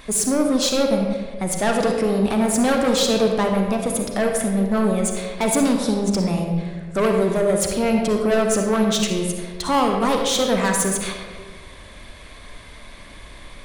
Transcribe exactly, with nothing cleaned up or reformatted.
is smoothly shaven, as velvety green, and as nobly shaded by magnificent oaks and magnolias as any king's domain. Lordly villas peering through groves of orange trees, tall white sugar houses,